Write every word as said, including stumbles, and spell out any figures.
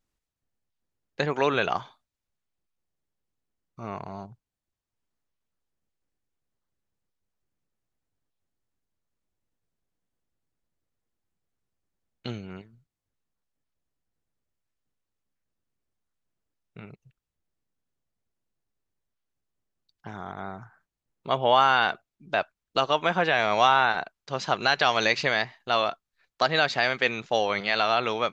ได้ทุกรุ่นเลยเหรออ๋ออืมอืมอ่ามาเพราะว่าแบบเราก็ไม่เข้าใจเหมือนกันว่าโทรศัพท์หน้าจอมันเล็กใช่ไหมเราอะตอนที่เราใช้มันเป็นโฟลอย่างเงี้ยเราก็รู้แบบ